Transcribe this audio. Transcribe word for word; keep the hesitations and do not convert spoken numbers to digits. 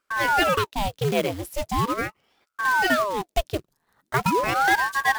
കേക്കിന്റെ രഹസ്യ ചാറ് ഒറ്റയ്ക്കും അത്